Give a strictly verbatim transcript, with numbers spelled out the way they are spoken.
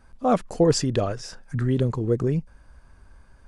"Of course he does," agreed Uncle Wiggily.